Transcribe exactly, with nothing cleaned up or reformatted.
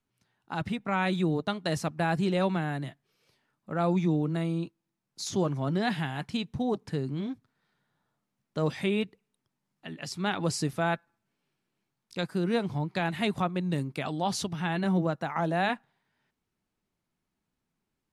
อภิปรายอยู่ตั้งแต่สัปดาห์ที่แล้วมาเนี่ยเราอยู่ในส่วนของเนื้อหาที่พูดถึงเตาฮีดอัลอัสมาอ์วัสซิฟาตก็คือเรื่องของการให้ความเป็นหนึ่งแก่อัลลอฮ์ซุบฮานะฮูวะตะอาลา